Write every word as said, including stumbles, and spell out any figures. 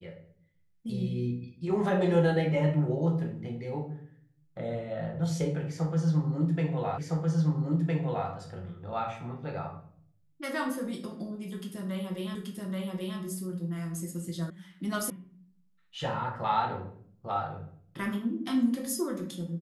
Sim. E, e um vai melhorando a ideia do outro, entendeu? É, não sei, porque são coisas muito bem boladas. São coisas muito bem boladas pra mim. Eu acho muito legal. Quer ver um filme, um, um livro que também é bem, que também é bem absurdo, né? Não sei se você já. mil e novecentos. Já, claro, claro. Pra mim é muito absurdo aquilo.